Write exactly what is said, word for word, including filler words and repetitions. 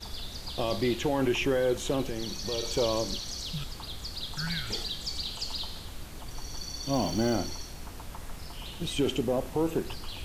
uh, be torn to shreds, something. But um, oh man, it's just about perfect.